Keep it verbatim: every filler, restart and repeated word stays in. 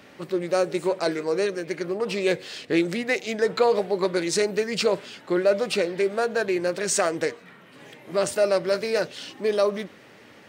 Porto didattico alle moderne tecnologie e infine il corpo come risente di ciò con la docente Maddalena Tressante. Basta la platea nell'auditorio.